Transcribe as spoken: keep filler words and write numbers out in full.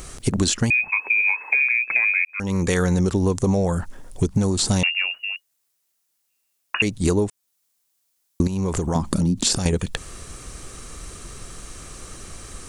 It was strange burning there in the middle of the moor, with no sign. Great yellow gleam of the rock on each side of it.